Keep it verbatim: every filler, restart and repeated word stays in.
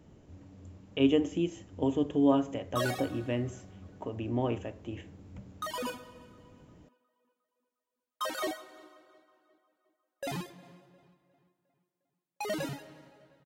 Agencies also told us that targeted events could be more effective.